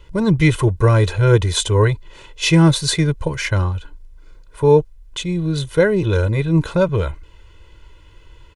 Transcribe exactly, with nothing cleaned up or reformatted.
When the beautiful bride heard his story, she asked to see the potsherd, for she was very learned and clever.